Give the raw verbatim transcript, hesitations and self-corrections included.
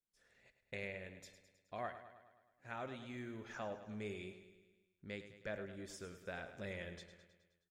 And, all right, how do you help me make better use of that land